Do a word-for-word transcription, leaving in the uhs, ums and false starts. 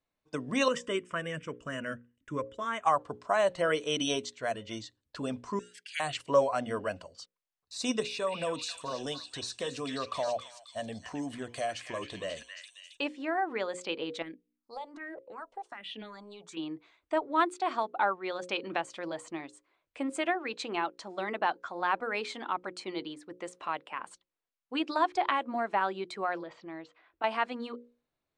the Real Estate Financial Planner to apply our proprietary eighty-eight strategies to improve cash flow on your rentals. See the show notes for a link to schedule your call and improve your cash flow today. If you're a real estate agent, lender, or professional in Eugene that wants to help our real estate investor listeners, consider reaching out to learn about collaboration opportunities with this podcast. We'd love to add more value to our listeners by having you